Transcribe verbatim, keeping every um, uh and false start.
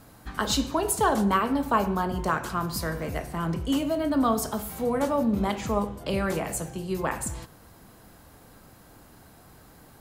Uh, she points to a magnified money dot com survey that found even in the most affordable metro areas of the U S,